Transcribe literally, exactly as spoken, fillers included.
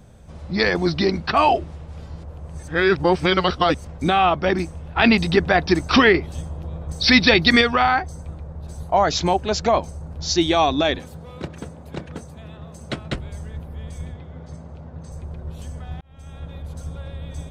Yeah, it was getting cold. Here's both ends of my fight. Nah, baby. I need to get back to the crib. C J, give me a ride? All right, Smoke, let's go. See y'all later.